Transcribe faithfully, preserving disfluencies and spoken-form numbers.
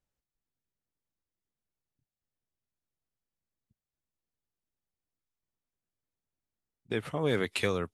They probably have a killer